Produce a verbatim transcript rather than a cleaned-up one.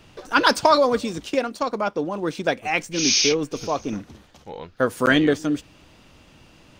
I'm not talking about when she's a kid. I'm talking about the one where she like accidentally kills the fucking her friend or some. Sh